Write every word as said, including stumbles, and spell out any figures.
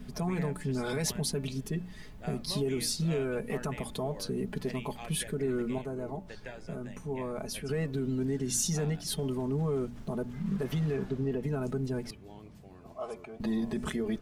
et donc une responsabilité euh, qui elle aussi euh, est importante et peut-être encore plus que le mandat d'avant euh, pour euh, assurer de mener les six années qui sont devant nous euh, dans la, la ville, de mener la ville dans la bonne direction. Avec des, des priorités